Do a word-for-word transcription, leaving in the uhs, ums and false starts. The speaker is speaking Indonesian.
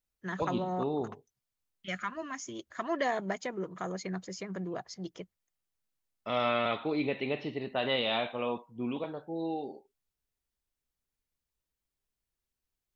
Nah, Oh kalau gitu. ya kamu masih, kamu udah baca belum kalau sinopsis yang kedua sedikit? Eh, aku ingat-ingat sih ceritanya ya. Kalau dulu kan aku